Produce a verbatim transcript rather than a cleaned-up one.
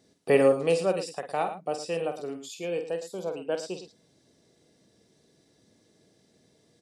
però on més va destacar va ser en la traducció de textos a diverses